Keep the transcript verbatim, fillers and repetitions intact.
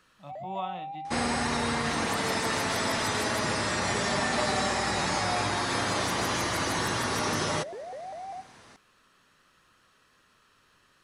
Full on